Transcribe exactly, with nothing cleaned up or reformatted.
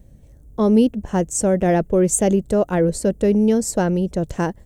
অমিত ভাটছৰ দ্বাৰা পৰিচালিত আৰু চৈতন্য স্বামী তথা